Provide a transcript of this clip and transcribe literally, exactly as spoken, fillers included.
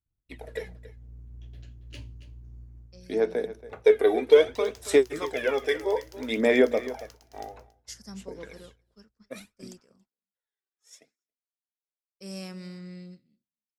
¿Y por qué? Fíjate, Eh, te pregunto esto siendo que yo no tengo ni medio tatuaje. No yo soy tampoco, de pero eso. cuerpo entero. Sí. Em,